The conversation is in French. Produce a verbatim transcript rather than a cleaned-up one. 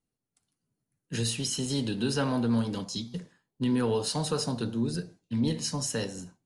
Je suis saisi de deux amendements identiques, numéros cent soixante-douze et mille cent seize.